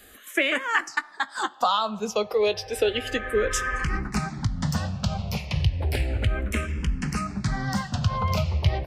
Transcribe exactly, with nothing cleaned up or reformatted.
Pferd. Bam, das war gut. Das war richtig gut.